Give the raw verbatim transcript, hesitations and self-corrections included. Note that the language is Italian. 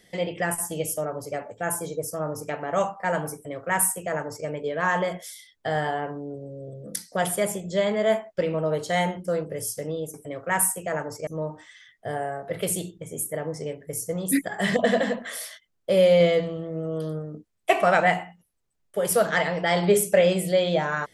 generi classici che sono la musica, classici che sono la musica barocca, la musica neoclassica, la musica medievale, ehm, qualsiasi genere, primo Novecento, impressionistica, neoclassica, la musica, eh, perché sì, esiste la musica impressionista. e, e poi vabbè, puoi suonare anche da Elvis Presley a